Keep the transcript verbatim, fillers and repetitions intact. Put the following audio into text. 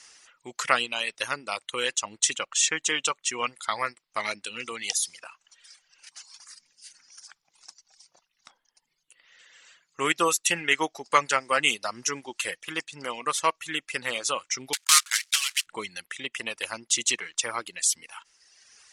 우크라이나에 대한 나토의 정치적, 실질적 지원 강화 방안 등을 논의했습니다. 로이드 오스틴 미국 국방장관이 남중국해, 필리핀명으로 서필리핀해에서 중국과 갈등을 빚고 있는 필리핀에 대한 지지를 재확인했습니다.